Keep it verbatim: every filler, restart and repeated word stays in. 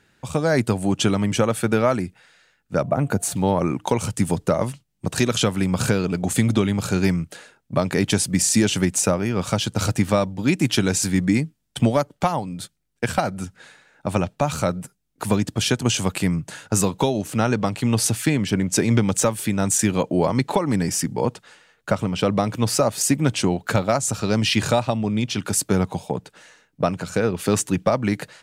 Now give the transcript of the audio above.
אחרי ההתערבות של הממשל הפדרלי, והבנק עצמו על כל חטיבותיו, מתחיל עכשיו להימחר לגופים גדולים אחרים. בנק אייץ' אס בי סי השוויצרי רכש את החטיבה הבריטית של אס וי בי, תמורת פאונד, אחד. אבל הפחד כבר התפשט בשווקים. הזרקור הופנה לבנקים נוספים שנמצאים במצב פיננסי רעוע מכל מיני סיבות. כך למשל בנק נוסף, סיגנצ'ור, קרס אחרי משיכה המונית של כספי לקוחות. בנק אחר, פרסט ריפבליק,